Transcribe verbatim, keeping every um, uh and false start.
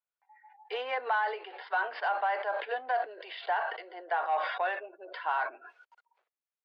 Ehemalige Zwangsarbeiter plünderten die Stadt in den darauf folgenden Tagen.